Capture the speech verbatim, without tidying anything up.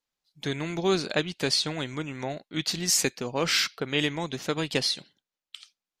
De nombreuses habitations et monuments utilisent cette roche comme élément de fabrication.